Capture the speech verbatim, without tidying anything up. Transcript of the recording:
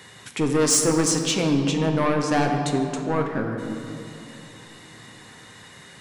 After this, there was a change in Honora's attitude toward her.